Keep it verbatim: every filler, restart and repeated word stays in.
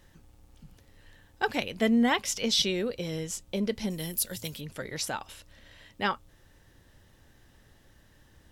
Okay, the next issue is independence or thinking for yourself. Now,